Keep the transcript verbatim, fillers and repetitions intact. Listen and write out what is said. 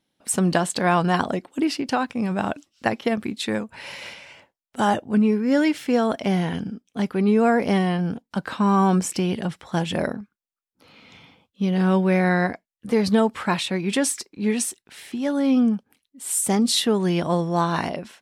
some dust around that. Like, what is she talking about? That can't be true. But when you really feel in, like when you are in a calm state of pleasure, you know, where there's no pressure, you're just, you're just feeling sensually alive.